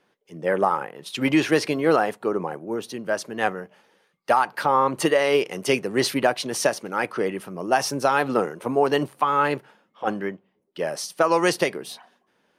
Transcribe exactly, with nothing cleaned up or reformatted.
in their lives. To reduce risk in your life, go to my worst investment ever dot com today and take the risk reduction assessment I created from the lessons I've learned from more than five hundred guests. Fellow risk takers,